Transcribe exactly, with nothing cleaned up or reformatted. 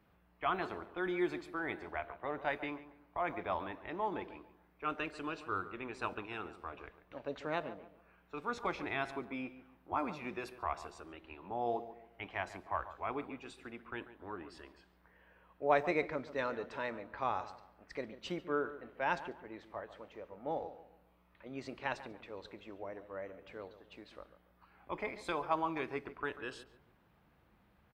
John has over thirty years experience in rapid prototyping, product development, and mold making. John, thanks so much for giving us a helping hand on this project. Well, thanks for having me. So the first question to ask would be, why would you do this process of making a mold and casting parts? Why wouldn't you just three D print more of these things? Well, I think it comes down to time and cost. It's going to be cheaper and faster to produce parts once you have a mold. And using casting materials gives you a wider variety of materials to choose from. Okay, so how long did it take to print this